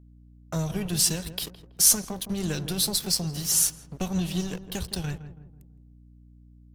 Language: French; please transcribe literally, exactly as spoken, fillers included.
un rue de Sercq, cinquante mille deux cent soixante-dix Borneville-Carteret